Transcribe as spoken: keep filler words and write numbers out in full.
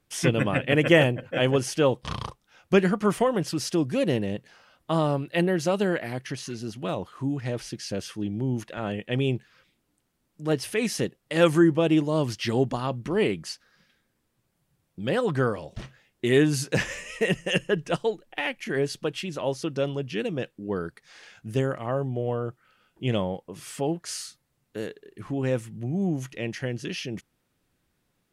cinema. And again, I was still, but her performance was still good in it. Um, and there's other actresses as well who have successfully moved on. I mean, let's face it, everybody loves Joe Bob Briggs. Mail Girl is an adult actress, but she's also done legitimate work. There are more, you know, folks uh, who have moved and transitioned